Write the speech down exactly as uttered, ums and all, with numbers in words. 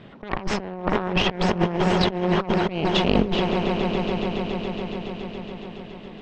We'll also uh, share some of the ways to help create change.